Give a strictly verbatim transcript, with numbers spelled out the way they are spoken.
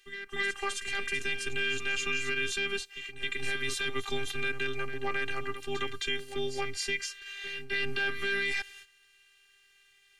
Across the country, thanks to News National News Radio Service, you can have your cyber calls on that dial number one eight hundred four two two four one six, and uh, very